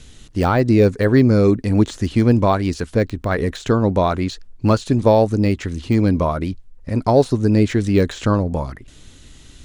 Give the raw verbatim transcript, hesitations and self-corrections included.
The idea of every mode in which the human body is affected by external bodies must involve the nature of the human body and also the nature of the external body.